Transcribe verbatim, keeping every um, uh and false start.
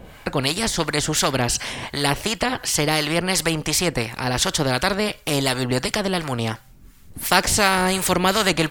con ella sobre sus obras. La cita será el viernes veintisiete a las ocho de la tarde en la Biblioteca de la Almunia. Fax ha informado de que el